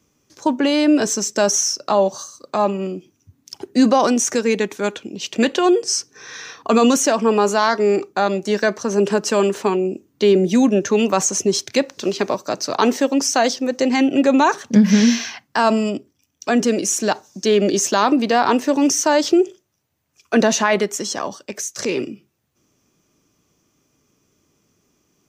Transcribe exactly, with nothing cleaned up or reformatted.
Problem? Ist es, dass auch ähm, über uns geredet wird und nicht mit uns? Und man muss ja auch nochmal sagen, ähm, die Repräsentation von dem Judentum, was es nicht gibt, und ich habe auch gerade so Anführungszeichen mit den Händen gemacht, mhm. ähm, und dem, Isla- dem Islam, wieder Anführungszeichen, unterscheidet sich ja auch extrem.